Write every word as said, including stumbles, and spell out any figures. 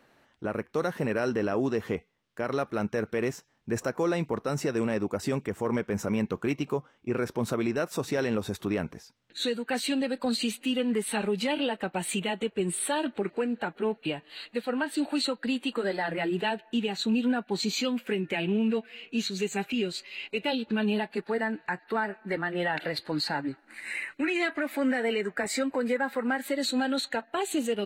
La rectora general de la U D G, Carla Planter Pérez, destacó la importancia de una educación que forme pensamiento crítico y responsabilidad social en los estudiantes. Su educación debe consistir en desarrollar la capacidad de pensar por cuenta propia, de formarse un juicio crítico de la realidad y de asumir una posición frente al mundo y sus desafíos, de tal manera que puedan actuar de manera responsable. Una idea profunda de la educación conlleva formar seres humanos capaces de